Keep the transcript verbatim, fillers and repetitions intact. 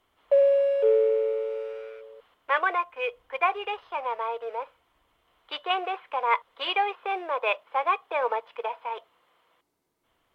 まもなく下り列車が参ります。危険ですから黄色い線まで下がってお待ちください。